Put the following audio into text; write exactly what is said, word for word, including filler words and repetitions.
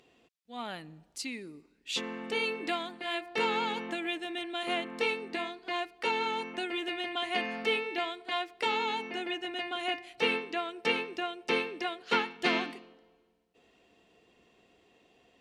One, two, sh- ding dong, I've got the rhythm in my head. Ding dong, I've got the rhythm in my head. Ding dong, I've got the rhythm in my head. Ding dong, ding dong, ding dong, hot dog.